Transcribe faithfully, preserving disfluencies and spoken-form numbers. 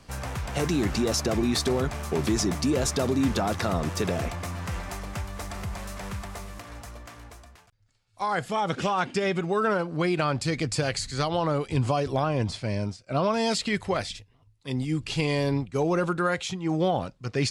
Head to your D S W store or visit D S W dot com today. All right, five o'clock, David. We're going to wait on Ticket Text because I want to invite Lions fans, and I want to ask you a question. And you can go whatever direction you want, but they